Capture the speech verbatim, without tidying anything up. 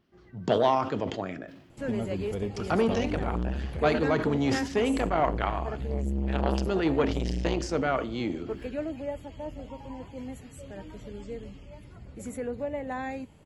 block of a planet. I mean, think about that. Like, like when you think about God, and ultimately what he thinks about you.